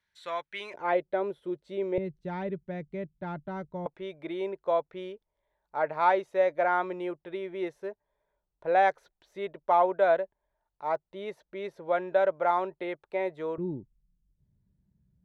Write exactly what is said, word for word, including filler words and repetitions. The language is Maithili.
शॉपिंग आइटम सूचीमे चारि packet Tata coffee green coffee, अढ़ाइ सए ग्राम न्यूट्रीविश फ्लैक्स सीड पाउडर आ तीस पीस वंडर ब्राउन टेपकेँ जोड़ू।